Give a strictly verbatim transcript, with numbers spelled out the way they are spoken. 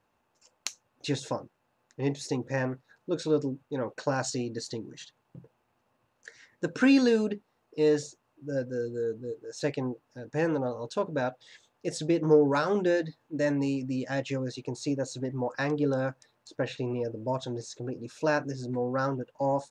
just fun. An interesting pen. Looks a little, you know, classy, distinguished. The Prelude is the, the, the, the second uh, pen that I'll, I'll talk about. It's a bit more rounded than the, the Agio. As you can see, that's a bit more angular, especially near the bottom. This is completely flat. This is more rounded off.